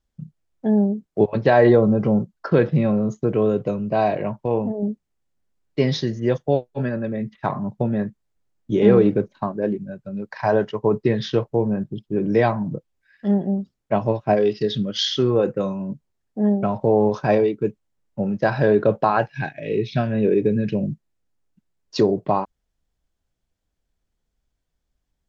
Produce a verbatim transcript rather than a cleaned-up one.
嗯我们家也有那种客厅有那种四周的灯带，然后嗯电视机后后面的那面墙后面也有一嗯个藏在里面的灯，就开了之后电视后面就是亮的，嗯嗯然后还有一些什么射灯，嗯然后还有一个我们家还有一个吧台，上面有一个那种酒吧。